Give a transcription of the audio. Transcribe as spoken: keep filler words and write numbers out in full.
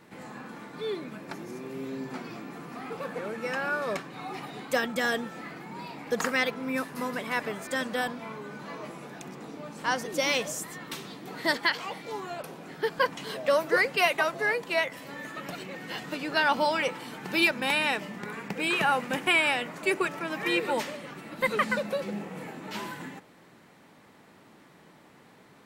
Here we go. Dun dun. The dramatic moment happens. Dun dun. How's it taste? Don't drink it. Don't drink it. You gotta hold it. Be a man. Be a man. Do it for the people.